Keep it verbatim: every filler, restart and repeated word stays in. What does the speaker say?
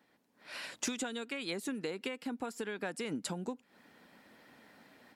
주 전역에 육십사 개 캠퍼스를 가진 전국